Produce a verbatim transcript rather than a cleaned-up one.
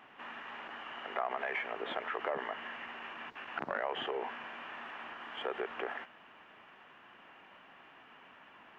and domination of the central government. I also said that uh,